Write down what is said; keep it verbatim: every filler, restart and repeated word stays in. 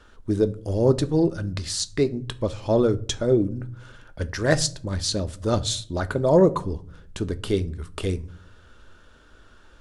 with an audible and distinct but hollow tone, addressed myself thus like an oracle to the King of Kings.